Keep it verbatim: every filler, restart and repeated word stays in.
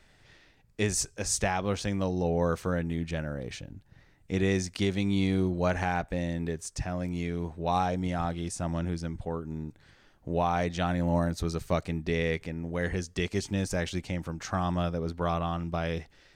is establishing the lore for a new generation. It is giving you what happened. It's telling you why Miyagi's someone who's important, why Johnny Lawrence was a fucking dick, and where his dickishness actually came from trauma that was brought on by